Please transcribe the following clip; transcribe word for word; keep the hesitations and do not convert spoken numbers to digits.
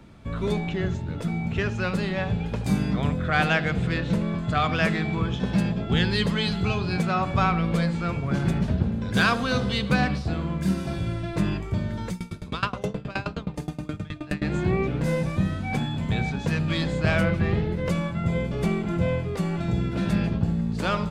Cool kiss, the kiss of the air. Gonna cry like a fish, talk like a bush. When the breeze blows us off out away somewhere, and I will be back soon. My old pal the moon will be dancing to Mississippi serenade.